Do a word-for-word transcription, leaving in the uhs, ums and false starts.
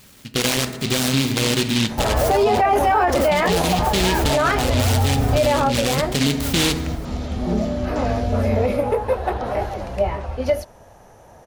So you guys know how to dance? Not? You know how to dance? Yeah. You just